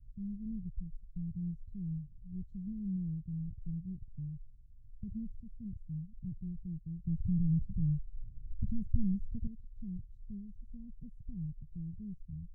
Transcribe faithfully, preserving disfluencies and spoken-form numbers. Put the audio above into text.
I have another piece of bad news too, which is no more than what we have looked for. But Mister Simpson, at the Assizes, is condemned to death, but has promised to go to church, so if his life is spared if he will do so.